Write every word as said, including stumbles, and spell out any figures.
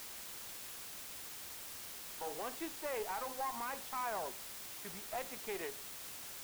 But once you say, I don't want my child to be educated